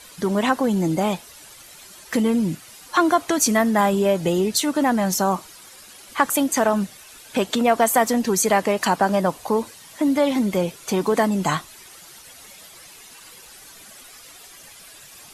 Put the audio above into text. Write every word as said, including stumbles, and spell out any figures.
농을 하고 있는데 그는 환갑도 지난 나이에 매일 출근하면서 학생처럼 백기녀가 싸준 도시락을 가방에 넣고 흔들흔들 들고 다닌다.